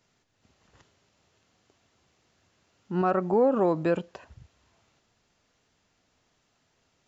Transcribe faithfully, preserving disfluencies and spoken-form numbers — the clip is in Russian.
марго роберт